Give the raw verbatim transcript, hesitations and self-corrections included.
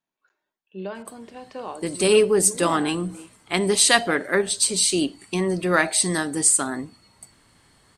The day was dawning, and the shepherd urged his sheep in the direction of the sun.